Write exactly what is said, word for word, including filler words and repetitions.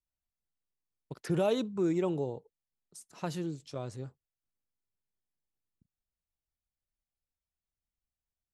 막 드라이브 이런 거 하실 줄 아세요?